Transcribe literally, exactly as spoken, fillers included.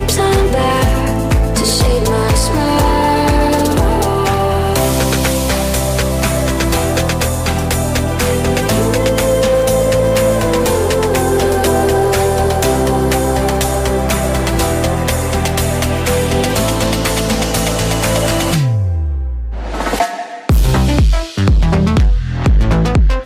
Time back to shade my smile.